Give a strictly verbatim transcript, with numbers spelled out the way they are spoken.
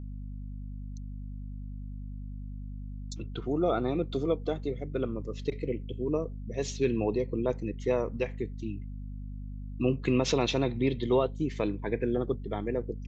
الطفولة، أنا أيام الطفولة بتاعتي بحب لما بفتكر الطفولة بحس بالمواضيع كلها كانت فيها ضحك كتير. ممكن مثلا عشان أنا كبير دلوقتي، فالحاجات اللي أنا كنت بعملها كنت